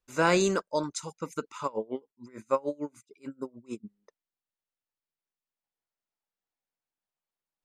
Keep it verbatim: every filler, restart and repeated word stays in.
The vane on top of the pole revolved in the wind.